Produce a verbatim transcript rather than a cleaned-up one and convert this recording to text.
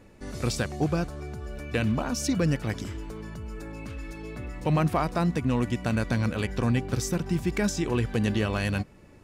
resep obat, dan masih banyak lagi. Pemanfaatan teknologi tanda tangan elektronik tersertifikasi oleh penyedia layanan